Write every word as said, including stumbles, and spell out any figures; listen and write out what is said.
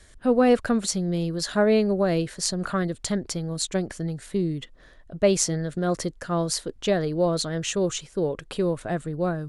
Her way of comforting me was hurrying away for some kind of tempting or strengthening food. A basin of melted calves' foot jelly was, I am sure she thought, a cure for every woe.